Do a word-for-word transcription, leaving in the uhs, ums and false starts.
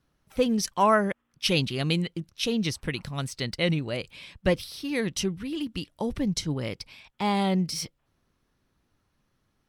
things are changing. I mean, change is pretty constant anyway. But here, to really be open to it and